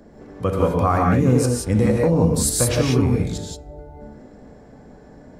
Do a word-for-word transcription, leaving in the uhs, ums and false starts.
but were pioneers in their own special ways.